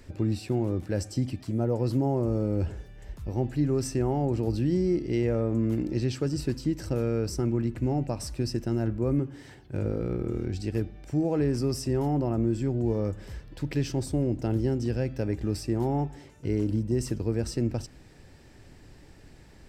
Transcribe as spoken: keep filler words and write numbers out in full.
Pollution euh, plastique qui malheureusement euh, remplit l'océan aujourd'hui et, euh, et j'ai choisi ce titre euh, symboliquement parce que c'est un album, euh, je dirais, pour les océans dans la mesure où euh, toutes les chansons ont un lien direct avec l'océan et l'idée c'est de reverser une partie